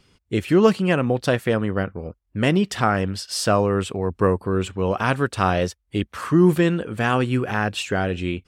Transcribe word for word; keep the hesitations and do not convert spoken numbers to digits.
If you're looking at a multifamily rental, many times sellers or brokers will advertise a proven value add strategy